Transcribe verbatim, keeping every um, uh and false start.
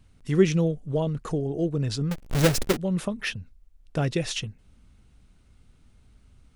The original one-call organism possessed but one function: digestion.